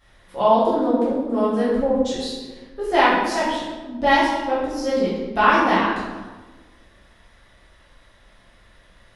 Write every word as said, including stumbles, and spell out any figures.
All the noble northern porches, without exception, best represented by that